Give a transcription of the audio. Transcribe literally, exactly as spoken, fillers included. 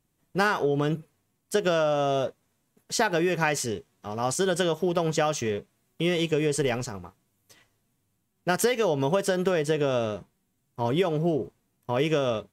那我们这个下个月开始啊，老师的这个互动教学，因为一个月是两场嘛，那这个我们会针对这个哦用户哦一个